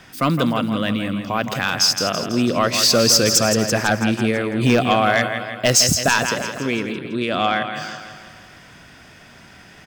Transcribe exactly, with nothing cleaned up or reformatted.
From the Modern Millennium podcast, uh, we are so, so excited to have you here. We are ecstatic, really. We are